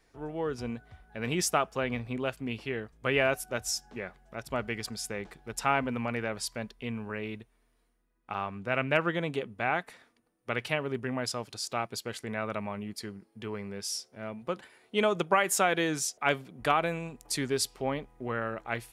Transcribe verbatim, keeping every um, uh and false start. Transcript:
rewards, and and then he stopped playing and he left me here. But yeah, that's that's yeah, that's my biggest mistake. The time and the money that I've spent in raid, um, that I'm never gonna get back. But I can't really bring myself to stop, especially now that I'm on YouTube doing this. Um, but, you know, the bright side is I've gotten to this point where I,